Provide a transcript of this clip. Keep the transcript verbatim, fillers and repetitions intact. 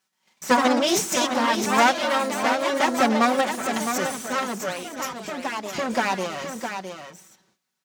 So when we see God's loving on someone, that's a moment to celebrate who God is.